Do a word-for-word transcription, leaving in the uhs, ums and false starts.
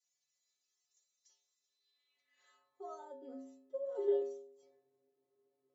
Ладно, сто жесть.